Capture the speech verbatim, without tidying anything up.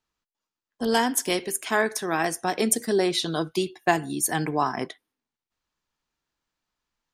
The landscape is characterized by intercalation of deep valleys and wide.